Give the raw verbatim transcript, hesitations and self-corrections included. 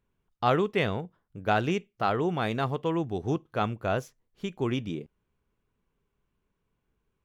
আৰু তেওঁ গালিত তাৰো মাইনাহতঁৰো বহুত কাম কাজ সি কৰি দিয়ে